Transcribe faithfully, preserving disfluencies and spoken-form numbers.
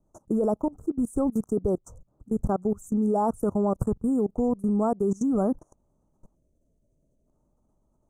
et à la contribution du Québec. Des travaux similaires seront entrepris au cours du mois de juin